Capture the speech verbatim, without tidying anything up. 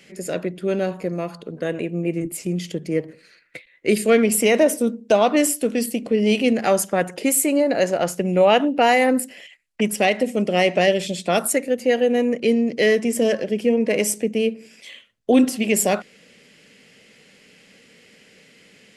das Abitur nachgemacht und dann eben Medizin studiert. Ich freue mich sehr, dass du da bist. Du bist die Kollegin aus Bad Kissingen, also aus dem Norden Bayerns, die zweite von drei bayerischen Staatssekretärinnen in äh, dieser Regierung der S P D. Und wie gesagt,